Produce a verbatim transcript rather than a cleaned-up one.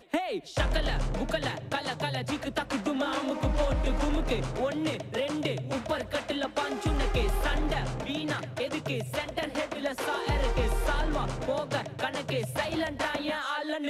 Hey, shakala, bukala, kala kala, jik tak duma, amuk pot, gumuke, one, rende, upar katla panchunake, sanda, veena, eduke, center head la sa erke, salva, poga, kanake, silent aya, alan